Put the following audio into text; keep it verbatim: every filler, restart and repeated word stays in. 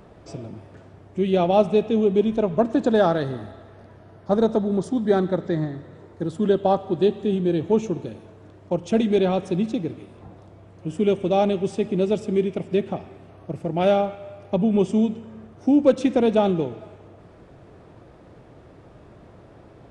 जो ये आवाज़ देते हुए मेरी तरफ बढ़ते चले आ रहे हैं। हज़रत अबू मसूद बयान करते हैं कि रसूल पाक को देखते ही मेरे होश उड़ गए और छड़ी मेरे हाथ से नीचे गिर गई। रसूल खुदा ने गुस्से की नज़र से मेरी तरफ देखा और फरमाया, अबू मसूद खूब अच्छी तरह जान लो